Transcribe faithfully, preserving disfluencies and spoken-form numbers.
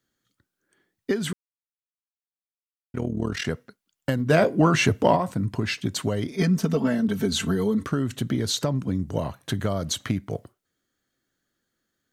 Israel worship, and that worship often pushed its way into the land of Israel and proved to be a stumbling block to God's people.